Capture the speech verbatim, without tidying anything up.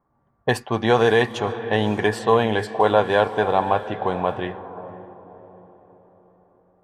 Estudió Derecho e ingresó en la Escuela de Arte Dramático en Madrid.